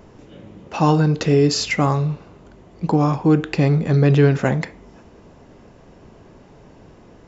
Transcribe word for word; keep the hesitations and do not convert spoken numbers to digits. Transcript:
Paulin Tay Strong, Goh Hood Keng and Benjamin Frank.